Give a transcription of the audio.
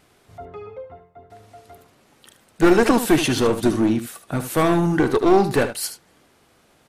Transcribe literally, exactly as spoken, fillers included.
The little fishes of the reef are found at all depths